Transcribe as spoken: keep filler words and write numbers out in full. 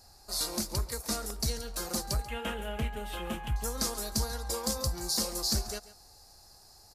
Porque Farru tiene el perro parqueado en la habitación. Yo no recuerdo, solo sé que